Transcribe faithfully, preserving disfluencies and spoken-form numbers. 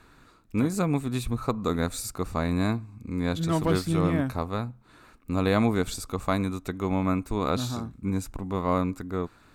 No i zamówiliśmy hot doga, wszystko fajnie. Ja jeszcze no sobie wziąłem nie. kawę. No ale ja mówię wszystko fajnie do tego momentu, aż Aha. nie spróbowałem tego